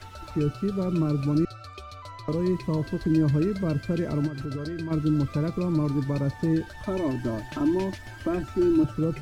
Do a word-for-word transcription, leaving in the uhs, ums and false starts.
سیاسی و مرزبانی برای توافق نهایی بر سر علامتگذاری مرز مشترک را مورد بررسی قرار داد. اما بحث مشکلات